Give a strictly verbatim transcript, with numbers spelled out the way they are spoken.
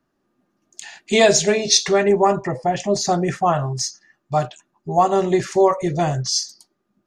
He has reached twenty-one professional semi-finals, but won only four events.